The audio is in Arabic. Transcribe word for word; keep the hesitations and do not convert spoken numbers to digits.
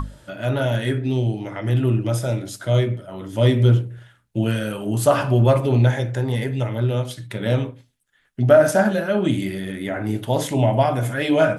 انا ابنه عامل له مثلا السكايب او الفايبر، و- وصاحبه برضه من الناحيه التانيه ابنه عمل له نفس الكلام. بقى سهل قوي يعني يتواصلوا مع بعض في اي وقت.